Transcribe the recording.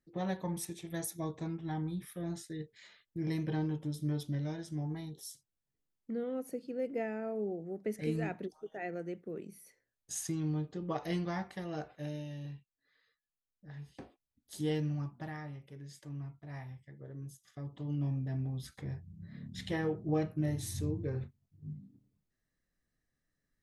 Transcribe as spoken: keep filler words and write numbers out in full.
Ela é como se eu estivesse voltando na minha infância e lembrando dos meus melhores momentos. Nossa, que legal. Vou É, pesquisar em- para escutar ela depois. sim, muito bom. É igual aquela é, ai, que é numa praia, que eles estão na praia, que agora me faltou o nome da música. Acho que é What My Sugar.